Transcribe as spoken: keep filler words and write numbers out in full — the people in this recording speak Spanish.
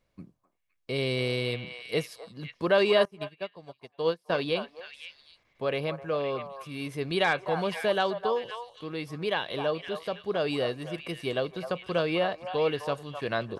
Eh, es pura vida significa como que todo está bien. Por ejemplo, si dices, mira, ¿cómo está el auto? Tú le dices, mira, el auto está pura vida. Es decir, que si el auto está pura vida, todo le está funcionando.